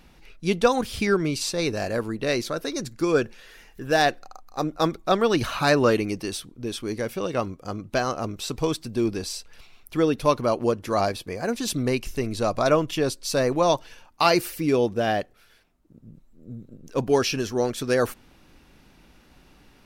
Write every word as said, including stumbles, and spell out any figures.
You don't hear me say that every day. So I think it's good that I'm I'm I'm really highlighting it this this week. I feel like I'm I'm bound, I'm supposed to do this, to really talk about what drives me. I don't just make things up. I don't just say, well, I feel that abortion is wrong, so therefore